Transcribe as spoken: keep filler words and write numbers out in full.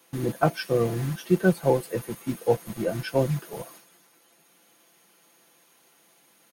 Mit Absteuerung steht das Haus effektiv offen wie ein Scheunentor.